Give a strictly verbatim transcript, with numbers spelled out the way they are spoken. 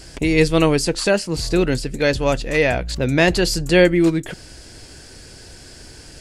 He is one of his successful students if you guys watch Ajax. The Manchester Derby will be